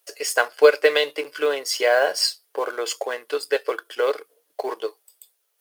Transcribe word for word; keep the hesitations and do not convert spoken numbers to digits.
están fuertemente influenciadas por los cuentos de folclore kurdo.